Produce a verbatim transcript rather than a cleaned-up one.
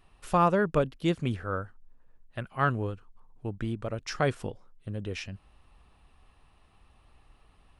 Father, but give me her, and Arnwood will be but a trifle in addition.